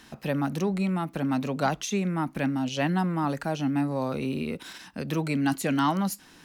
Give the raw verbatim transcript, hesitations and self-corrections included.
prema drugima, prema drugačijima, prema ženama, ali kažem evo i drugim nacionalnostima.